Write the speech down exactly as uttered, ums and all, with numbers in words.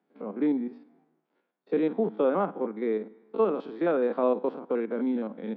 los brindis, sería injusto además porque toda la sociedad ha dejado cosas por el camino en